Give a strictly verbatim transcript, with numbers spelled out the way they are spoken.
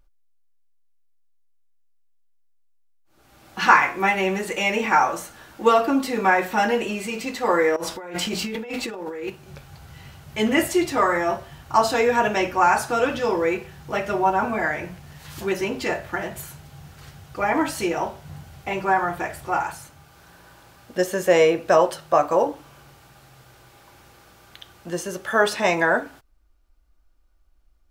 Hi, my name is Annie House. Welcome to my fun and easy tutorials where I teach you to make jewelry. In this tutorial, I'll show you how to make glass photo jewelry like the one I'm wearing with inkjet prints, Glamour Seal, and Glamour Effects glass. This is a belt buckle. This is a purse hanger.